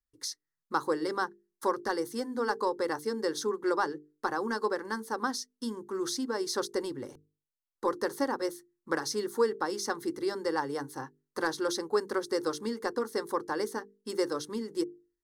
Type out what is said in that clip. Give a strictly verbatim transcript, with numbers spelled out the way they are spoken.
bajo el lema Fortaleciendo la cooperación del Sur global para una gobernanza más inclusiva y sostenible. Por tercera vez, Brasil fue el país anfitrión de la alianza, tras los encuentros de dos mil catorce en Fortaleza y de dos mil diez.